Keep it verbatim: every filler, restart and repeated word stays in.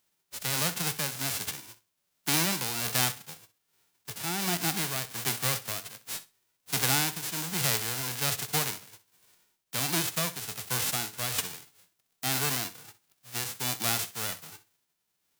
Stay alert to the Fed's messaging. Be nimble and adaptable. The time might not be right for big growth projects. Keep an eye on consumer behavior and adjust accordingly. Don't lose focus at the first sign of price relief. And remember, this won't last forever.